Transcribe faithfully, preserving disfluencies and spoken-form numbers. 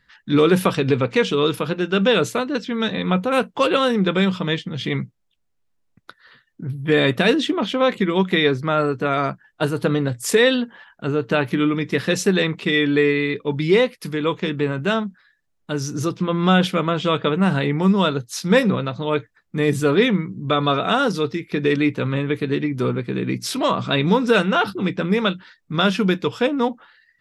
לא לפחד לבקש, לא לפחד לדבר, אז שמתי לעצמי מטרה, כל יום אני מדבר עם חמש נשים. והייתה איזושהי מחשבה, כאילו, אוקיי, אז מה, אתה, אז אתה מנצל, אז אתה כאילו לא מתייחס אליהם כאל אובייקט, ולא כאל בן אדם, אז זאת ממש ממש לא הכוונה, האימון הוא על עצמנו, אנחנו רק נעזרים במראה הזאת, כדי להתאמן, וכדי לגדול, וכדי לצמוח, האימון זה אנחנו מתאמנים על משהו בתוכנו,